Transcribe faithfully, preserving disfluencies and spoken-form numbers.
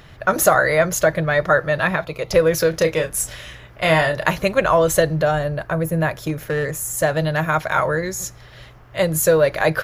I'm sorry, I'm stuck in my apartment. I have to get Taylor Swift tickets. And I think when all is said and done, I was in that queue for seven and a half hours. And so, like, I,